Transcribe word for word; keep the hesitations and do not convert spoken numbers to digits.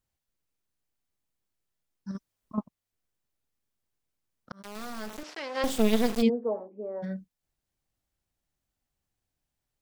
啊，这是应该属于是惊悚片。